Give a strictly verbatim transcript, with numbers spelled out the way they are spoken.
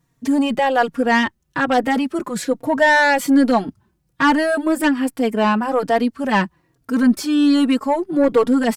धोनि दालालफोरा आबादारिफोरखौ सोबख'गासिनो दं आरो मोजां हास्थायग्रा भारतारिफोरा गोरोन्थियै बेखौ मदद होगासिनो।